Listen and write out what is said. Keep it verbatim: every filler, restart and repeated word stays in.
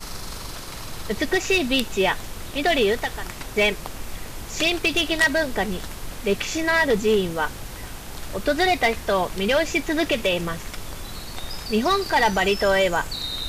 美しいビーチや緑豊かな自然、神秘的な文化に歴史のある寺院は訪れた人を魅了し続けています。日本からバリ島へは